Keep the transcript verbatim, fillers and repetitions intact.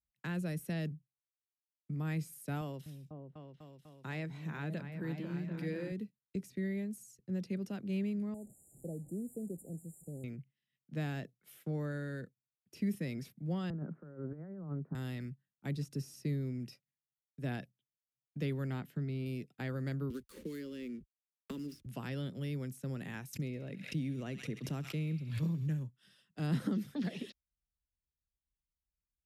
as I said, myself, I have had a pretty good experience in the tabletop gaming world, but I do think it's interesting that for two things. One, for a very long time, I just assumed that they were not for me. I remember recoiling almost violently when someone asked me, like, do you like tabletop games? I'm like, oh, no. Um, right.